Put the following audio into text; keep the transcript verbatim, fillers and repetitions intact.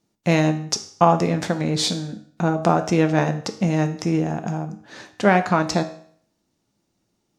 and all the information about the event and the uh, um, drag content